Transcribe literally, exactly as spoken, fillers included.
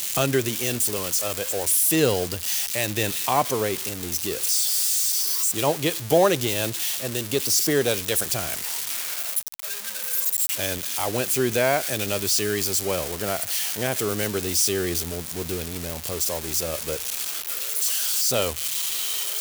under the influence of it or filled and then operate in these gifts. You don't get born again and then get the Spirit at a different time. And I went through that in another series as well. We're gonna, I'm gonna have to remember these series, and we'll we'll do an email and post all these up. But so